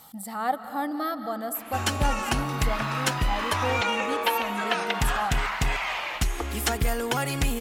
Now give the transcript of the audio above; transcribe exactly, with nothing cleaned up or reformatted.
झारखण्डमा वनस्पति र जीव-जन्तुहरूको विविध समृद्धि छ।